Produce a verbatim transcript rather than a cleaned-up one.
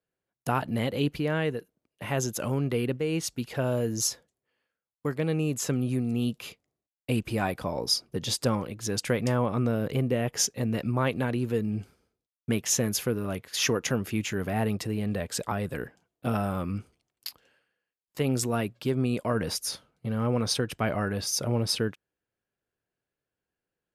.NET A P I that has its own database, because we're going to need some unique A P I calls that just don't exist right now on the index, and that might not even make sense for the like short-term future of adding to the index either. Um, things like give me artists. You know, I want to search by artists. I want to search